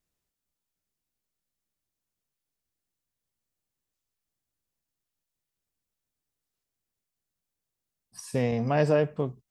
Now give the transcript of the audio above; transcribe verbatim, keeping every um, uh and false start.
Sim, mas aí, pô,